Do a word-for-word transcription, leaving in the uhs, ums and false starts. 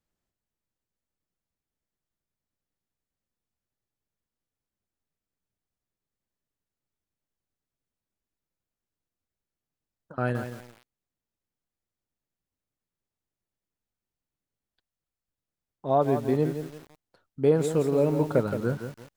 Aynen. Abi benim benim sorularım bu kadardı.